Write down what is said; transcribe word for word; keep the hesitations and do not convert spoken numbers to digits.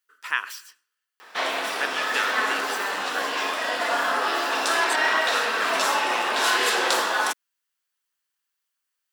past? Have you done things that turn you